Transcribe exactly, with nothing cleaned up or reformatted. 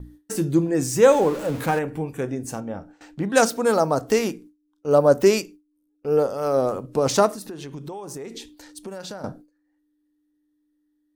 Este Dumnezeul în care îmi pun credința mea. Biblia spune la Matei, la Matei la, uh, șaptesprezece cu douăzeci, spune așa: